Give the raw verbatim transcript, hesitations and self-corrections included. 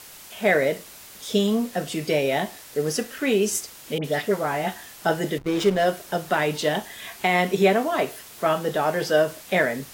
Herod, king of Judea. There was a priest named Zechariah of the division of Abijah, and he had a wife from the daughters of Aaron.